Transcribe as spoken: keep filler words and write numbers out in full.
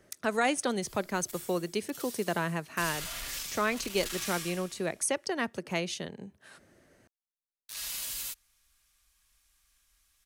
I've raised on this podcast before the difficulty that I have had trying to get the tribunal to accept an application